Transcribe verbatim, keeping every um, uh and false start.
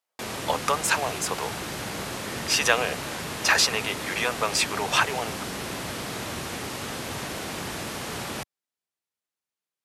어떤 상황에서도 시장을 자신에게 유리한 방식으로 활용하는 것.